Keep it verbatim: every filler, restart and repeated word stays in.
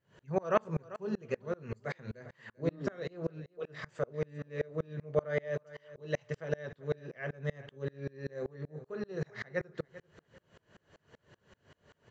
هو رغم كل جدول المزدحم ده والبتاع ده إيه وال والحف وال والمباريات والاحتفالات والإعلانات وال وال وكل الحاجات الت